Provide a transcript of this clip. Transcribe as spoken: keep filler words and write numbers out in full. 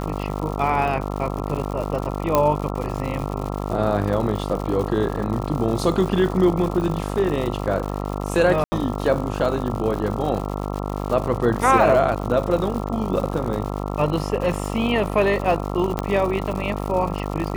Tipo, a, a cultura da, da tapioca, por exemplo. Ah, realmente, tapioca é, é muito bom. Só que eu queria comer alguma coisa diferente, cara. Será ah. que, que a buchada de bode é bom? Lá pra perto do Ceará? Dá pra dar um pulo lá também. A do, é, sim, eu falei, a do Piauí também é forte, por isso